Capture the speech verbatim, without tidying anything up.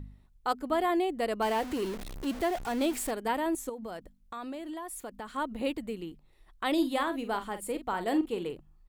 अकबराने दरबारातील इतर अनेक सरदारांसोबत आमेरला स्वतः भेट दिली आणि या विवाहाचे पालन केले.